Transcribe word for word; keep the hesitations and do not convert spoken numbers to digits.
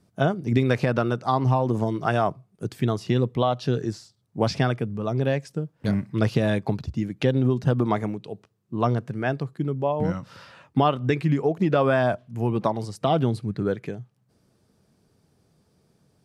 Hè? Ik denk dat jij dat net aanhaalde van ah ja, het financiële plaatje is waarschijnlijk het belangrijkste. Ja. Omdat jij competitieve kern wilt hebben, maar je moet op lange termijn toch kunnen bouwen. Ja. Maar denken jullie ook niet dat wij bijvoorbeeld aan onze stadions moeten werken?